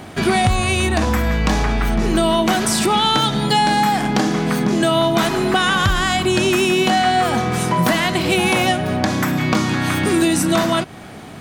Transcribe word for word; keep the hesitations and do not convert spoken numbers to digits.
Greater, no one stronger, no one mightier than him. There's no one